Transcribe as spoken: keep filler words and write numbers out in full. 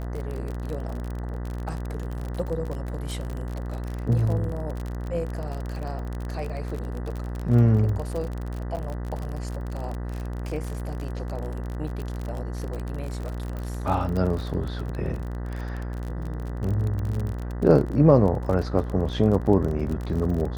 ってるようなアップルのどこどこのポジションとか、うん、日本のメーカーから海外赴任とか、うん、結構そういう方のお話とかケーススタディとかも見てきたのですごいイメージ湧きます。ああ、なるほど、そうですよね。うん、じゃあ今のあれですか、そのシンガポールにいるっていうのも